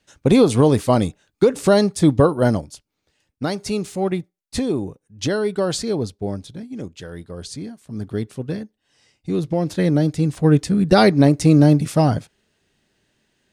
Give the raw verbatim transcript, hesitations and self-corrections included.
but he was really funny. Good friend to Burt Reynolds. nineteen forty-two, Jerry Garcia was born today. You know Jerry Garcia from the Grateful Dead. He was born today in nineteen forty-two. He died in nineteen ninety-five.